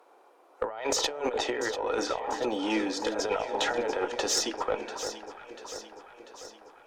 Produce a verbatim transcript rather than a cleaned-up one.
The rhinestone material is often used as an alternative to sequin.